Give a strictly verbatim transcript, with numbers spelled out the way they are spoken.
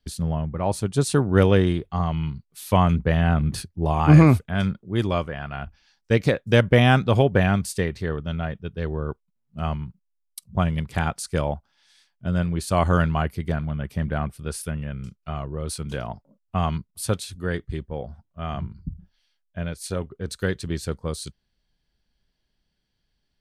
alone, but also just a really um fun band live. Mm-hmm. And we love Anna. They ca- their band, the whole band stayed here the night that they were um playing in Catskill, and then we saw her and Mike again when they came down for this thing in uh Rosendale. Um such great people, um and it's so it's great to be so close to